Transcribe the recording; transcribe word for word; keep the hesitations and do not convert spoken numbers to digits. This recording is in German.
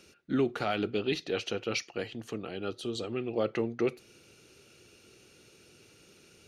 Lokale Berichterstatter sprechen von einer Zusammenrottung Dutzender